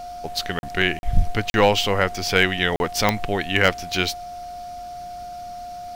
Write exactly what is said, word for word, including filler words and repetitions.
it's going to be. But you also have to say, you know, at some point you have to just